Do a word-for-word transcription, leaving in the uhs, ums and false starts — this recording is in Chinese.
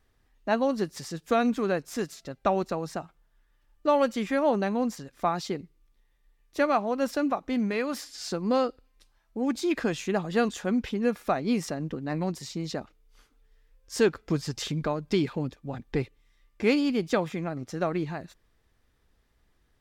南宫子只是专注在自己的刀招上。绕了几圈后，南宫子发现江板红的身法并没有什么无迹可寻的，好像纯凭着反应闪躲。南宫子心想，这个不知天高地厚的晚辈，给你一点教训，让你知道厉害。